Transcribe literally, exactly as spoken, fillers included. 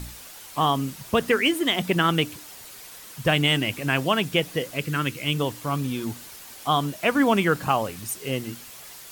Um, but there is an economic dynamic, and I want to get the economic angle from you. Um, every one of your colleagues, and